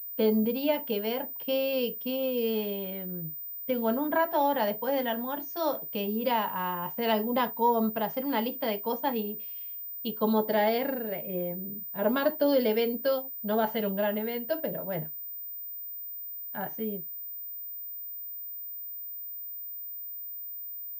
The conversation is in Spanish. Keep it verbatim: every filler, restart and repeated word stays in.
Tendría que ver qué, qué, mm, tengo en un rato ahora, después del almuerzo, que ir a, a hacer alguna compra, hacer una lista de cosas y, y como traer, eh, armar todo el evento. No va a ser un gran evento, pero bueno, así.